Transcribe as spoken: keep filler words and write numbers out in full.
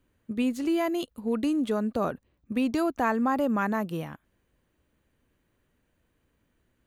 ᱵᱤᱡᱽᱞᱤᱭᱟᱹᱱᱤᱡ ᱦᱩᱰᱤᱧ ᱡᱚᱱᱛᱚᱨ ᱵᱤᱰᱟᱹᱣ ᱛᱟᱞᱢᱟ ᱨᱮ ᱢᱟᱱᱟ ᱜᱮᱭᱟ ᱾